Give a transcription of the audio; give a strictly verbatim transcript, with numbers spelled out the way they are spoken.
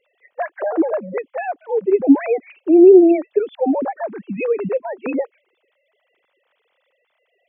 da Câmara dos Deputados, Rodrigo Maia, e ministros como o da Casa Civil e de Brasília,